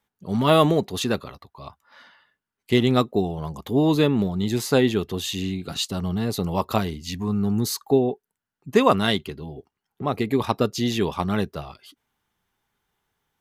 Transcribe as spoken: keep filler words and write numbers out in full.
お前はもう年だからとか、競輪学校なんか当然もうはたち以上年が下のね、その若い自分の息子ではないけど、まあ結局はたち以上離れた